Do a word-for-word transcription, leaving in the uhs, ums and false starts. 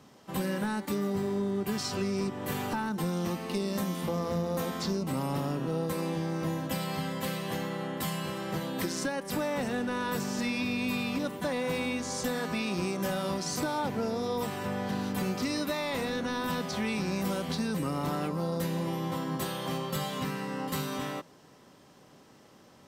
When I go to sleep, I'm looking for tomorrow, 'cause that's when I see your face, there'll be no sorrow. Until then I dream of tomorrow.